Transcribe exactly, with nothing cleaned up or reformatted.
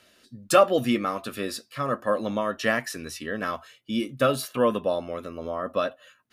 double the amount of his counterpart, Lamar Jackson, this year. Now, he does throw the ball more than Lamar, but